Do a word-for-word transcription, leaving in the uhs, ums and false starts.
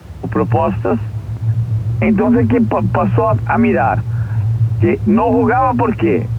propostas. Entonces, ¿qué pasó a mirar? Que no jugaba, ¿por qué?